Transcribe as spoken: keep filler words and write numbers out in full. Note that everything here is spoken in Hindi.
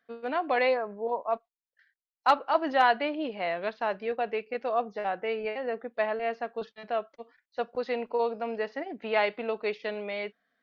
तो ना बड़े वो अब अब अब ज्यादा ही है, अगर शादियों का देखे तो अब ज्यादा ही है, जबकि पहले ऐसा कुछ नहीं था। अब तो सब कुछ इनको एकदम जैसे नहीं वीआईपी लोकेशन में,